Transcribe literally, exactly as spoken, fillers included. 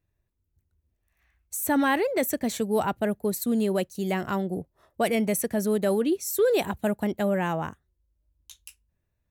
Samarin da suka shigo a farko su ne wakilan ango, waɗanda suka zo da wuri su ne a farkon ɗaurawa.